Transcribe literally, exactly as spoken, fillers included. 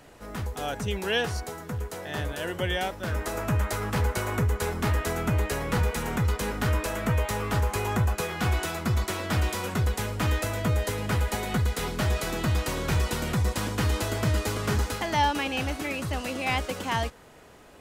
uh, Team Risk, and everybody out there. My name is Marisa, and we're here at the Cali